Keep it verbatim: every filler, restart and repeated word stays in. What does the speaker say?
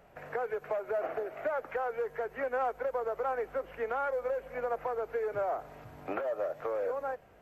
Kaže, pa zar se sad kaže kad J N A treba da brani srpski narod, rešili da napadate J N A? Da, da, to je...